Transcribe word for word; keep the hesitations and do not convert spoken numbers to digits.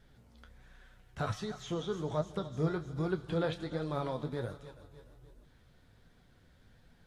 Taqsid so'zi lug'atda bo'lib bo'lib to'lash degan ma'noda beradi.